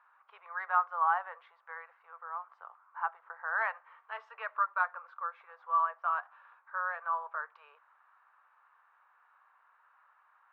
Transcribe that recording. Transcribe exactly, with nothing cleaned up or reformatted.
keeping rebounds alive, and she's buried a few of her own, so I'm happy for her. And nice to get Brooke back on the score sheet as well. I thought her and all of our D